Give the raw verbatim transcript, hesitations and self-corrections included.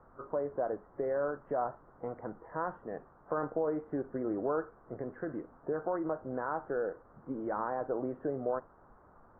workplace that is fair, just, and compassionate for employees to freely work and contribute. Therefore, you must master D E I as it leads to a more